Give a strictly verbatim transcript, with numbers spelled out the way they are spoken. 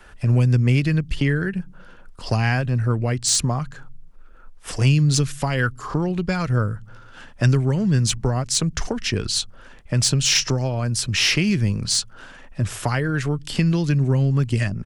And when the maiden appeared, clad in her white smock, flames of fire curled about her, and the Romans brought some torches and some straw and some shavings, and fires were kindled in Rome again.